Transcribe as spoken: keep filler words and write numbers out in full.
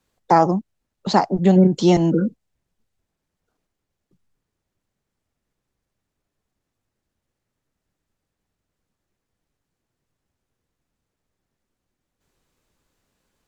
Estado. O sea, yo no entiendo.